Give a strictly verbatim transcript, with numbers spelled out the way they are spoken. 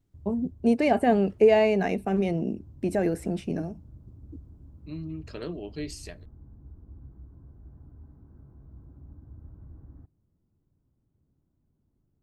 哦，你对好像 A I 哪一方面比较有兴趣呢？嗯，可能我会想